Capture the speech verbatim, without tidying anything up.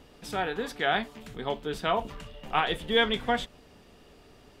Side of this guy. We hope this helped. Uh, if you do have any questions,